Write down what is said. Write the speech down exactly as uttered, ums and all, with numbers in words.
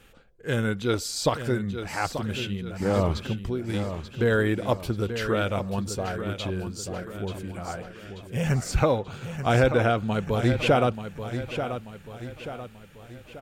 and it just sucked in just half the machine. Just, yeah. It was completely yeah. buried yeah. up to the buried tread on one side, which is like four feet high. And so I had to have my buddy, shout out my buddy, shout out my buddy, shout out my buddy.